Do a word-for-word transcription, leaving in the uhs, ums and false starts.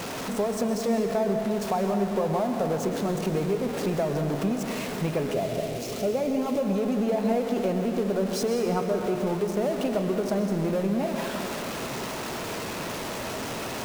First semester में लिखा है rupees five hundred per month, अगर सिक्स मंथ्स की देंगे तो थ्री थाउजेंड रुपीज़ निकल के आता है। और गाइस यहाँ पर ये भी दिया है कि एनवी की तरफ से यहाँ पर एक नोटिस है कि कंप्यूटर साइंस इंजीनियरिंग में